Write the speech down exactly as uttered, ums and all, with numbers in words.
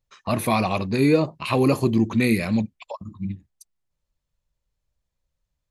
هرفع العرضيه، احاول اخد ركنيه يعني.